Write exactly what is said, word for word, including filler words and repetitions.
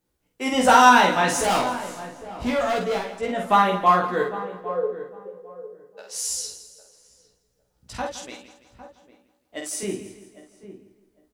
It is I, myself. Here are the identifying markers. Touch me and see.